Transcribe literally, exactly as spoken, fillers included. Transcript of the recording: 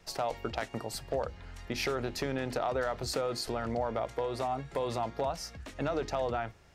help for technical support. Be sure to tune in to other episodes to learn more about Boson, Boson Plus, and other Teledyne